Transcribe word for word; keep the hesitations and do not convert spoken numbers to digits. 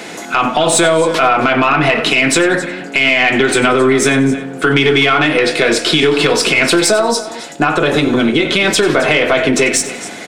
Um, also, uh, my mom had cancer, and there's another reason for me to be on it is because keto kills cancer cells. Not that I think I'm going to get cancer, but hey, if I can take